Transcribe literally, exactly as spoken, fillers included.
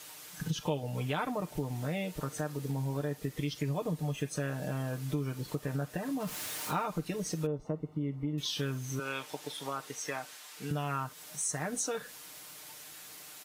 книжковому ярмарку. Ми про це будемо говорити трішки згодом, тому що це е, дуже дискутивна тема. А хотілося б все-таки більше сфокусуватися на сенсах